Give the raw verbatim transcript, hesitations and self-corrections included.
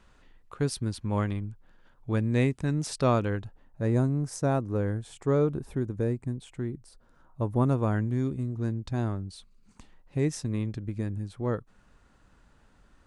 Christmas morning, when Nathan Stoddard, a young saddler, strode through the vacant streets of one of our New England towns, hastening to begin his work.